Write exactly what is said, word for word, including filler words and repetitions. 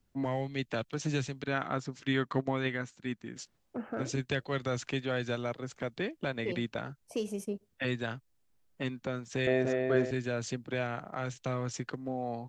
como a vomitar, pues ella siempre ha, ha sufrido como de gastritis. No Ajá. sé si te acuerdas que yo a ella la rescaté, la Sí, negrita, sí, sí, sí. ella. Entonces, pues ella siempre ha, ha estado así como